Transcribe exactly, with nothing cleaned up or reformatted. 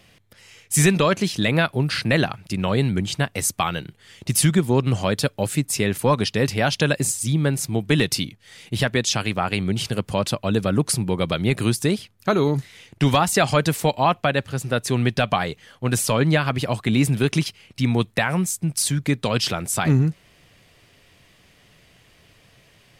Sie sind deutlich länger und schneller, die neuen Münchner S-Bahnen. Die Züge wurden heute offiziell vorgestellt. Hersteller ist Siemens Mobility. Ich habe jetzt Charivari-München-Reporter Oliver Luxemburger bei mir. Grüß dich. Hallo. Du warst ja heute vor Ort bei der Präsentation mit dabei. Und es sollen ja, habe ich auch gelesen, wirklich die modernsten Züge Deutschlands sein. Mhm.